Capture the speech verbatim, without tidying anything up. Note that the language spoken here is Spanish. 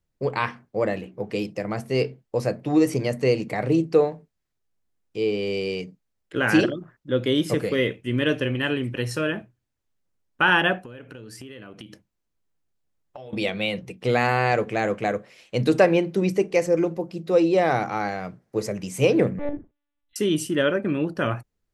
U- Ah, órale, ok, te armaste, o sea, tú diseñaste el carrito, eh, Claro, ¿sí? lo que hice Ok, fue primero terminar la impresora para poder producir el autito. obviamente, claro, claro, claro. Entonces también tuviste que hacerle un poquito ahí a, a, pues al diseño, ¿no? Sí, sí, la verdad que me gusta bastante.